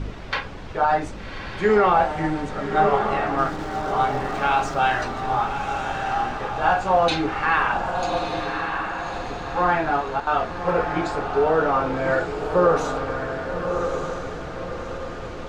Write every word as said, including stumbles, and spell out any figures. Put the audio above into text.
Guys, do not use a metal hammer on your cast iron pot. Um, if that's all you have, crying out loud, put a piece of board on there first.